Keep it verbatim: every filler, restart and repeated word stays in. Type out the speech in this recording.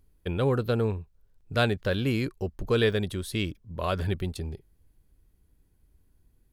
చిన్న ఉడుతను దాని తల్లి ఒప్పుకోలేదని చూసి బాధనిపించింది.